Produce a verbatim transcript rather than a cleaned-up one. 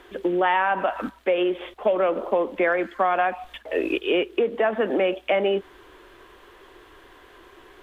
lab-based, quote-unquote, dairy products. It, it doesn't make any